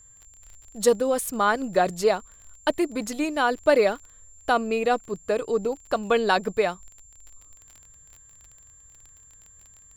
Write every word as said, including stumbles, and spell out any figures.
ਜਦੋਂ ਅਸਮਾਨ ਗਰਜਿਆ ਅਤੇ ਬਿਜਲੀ ਨਾਲ ਭਰਿਆ ਤਾਂ ਮੇਰਾ ਪੁੱਤਰ ਉਦੋਂ ਕੰਬਣ ਲੱਗ ਪਿਆ।